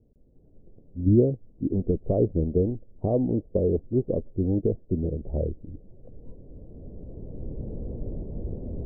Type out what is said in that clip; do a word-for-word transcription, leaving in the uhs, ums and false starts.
Wir, die Unterzeichnenden, haben uns bei der Schlussabstimmung der Stimme enthalten.